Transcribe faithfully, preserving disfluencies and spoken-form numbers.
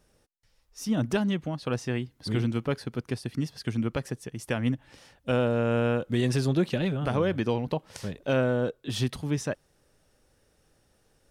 Si, un dernier point sur la série, parce oui. que je ne veux pas que ce podcast se finisse, parce que je ne veux pas que cette série se termine. Euh... Mais il y a une saison deux qui arrive. Hein, bah ouais, mais dans longtemps. Ouais. Euh, j'ai trouvé ça